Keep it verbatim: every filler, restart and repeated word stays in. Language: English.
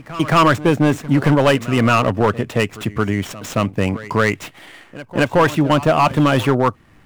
e-commerce business, you can relate to the amount of work it takes to produce something great. And of course, you want to optimize your work